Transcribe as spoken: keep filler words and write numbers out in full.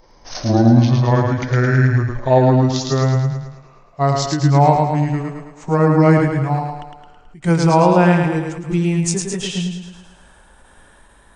Frozen I became and powerless then. Ask it not, reader, for I write it not, because all language would be insufficient.